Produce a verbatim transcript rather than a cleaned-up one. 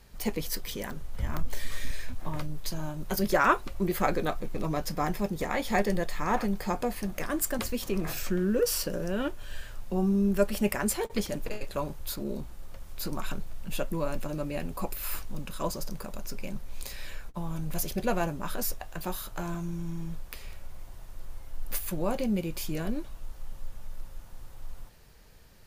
Teppich zu kehren. Ja. Und ähm, also ja, um die Frage noch, noch mal zu beantworten, ja, ich halte in der Tat den Körper für einen ganz, ganz wichtigen Schlüssel, um wirklich eine ganzheitliche Entwicklung zu, zu machen, anstatt nur einfach immer mehr in den Kopf und raus aus dem Körper zu gehen. Und was ich mittlerweile mache, ist einfach ähm, vor dem Meditieren